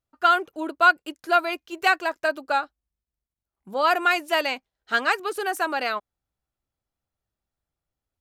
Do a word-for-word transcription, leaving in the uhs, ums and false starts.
Account उडपाक इतलो वेळ कित्याक लागता तुका? वर मायज जालें, हांगाच बसून आसा मरे हांव!